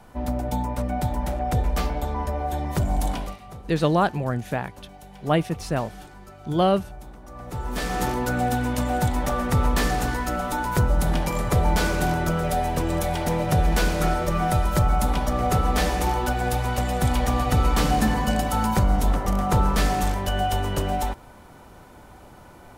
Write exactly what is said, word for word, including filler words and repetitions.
There's a lot more, in fact. Life itself. Love.